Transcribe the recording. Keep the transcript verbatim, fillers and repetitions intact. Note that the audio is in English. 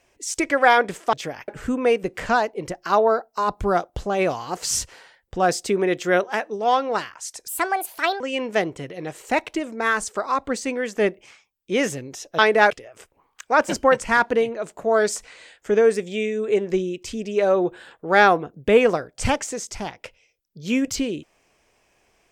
Stick around to find track who made the cut into our opera playoffs. Plus two-minute drill. At long last, someone's finally invented an effective mask for opera singers that isn't mind active. Lots of sports happening, of course. For those of you in the T D O realm, Baylor, Texas Tech, U T,